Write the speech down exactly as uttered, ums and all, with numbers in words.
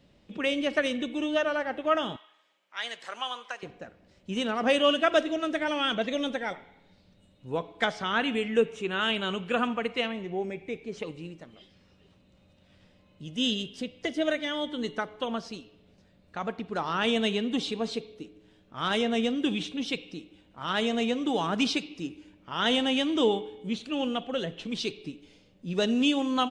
ఇప్పుడు ఏం చేస్తాడు? ఎందుకు గురువు గారు అలా కట్టుకోవడం? ఆయన ధర్మం అంతా చెప్తారు. ఇది నలభై రోజులుగా బతికున్నంతకాలమా? బతికున్నంతకాలం. ఒక్కసారి వెళ్ళొచ్చినా ఆయన అనుగ్రహం పడితే ఏమైంది? ఓ మెట్టి ఎక్కేసావు జీవితంలో. ఇది చిట్ట చివరికి ఏమవుతుంది? తత్వమసి. కాబట్టి ఇప్పుడు ఆయన యందు శివశక్తి, ఆయన యందు విష్ణుశక్తి, ఆయన యందు ఆదిశక్తి, ఆయన యందు విష్ణు ఉన్నప్పుడు లక్ష్మీశక్తి, ఇవన్నీ ఉన్న